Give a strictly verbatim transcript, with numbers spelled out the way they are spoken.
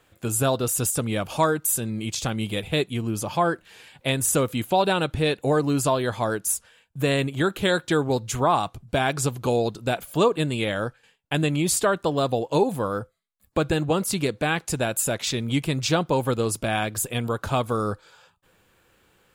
the Zelda system, you have hearts, and each time you get hit, you lose a heart. And so if you fall down a pit or lose all your hearts, then your character will drop bags of gold that float in the air, and then you start the level over. But then once you get back to that section, you can jump over those bags and recover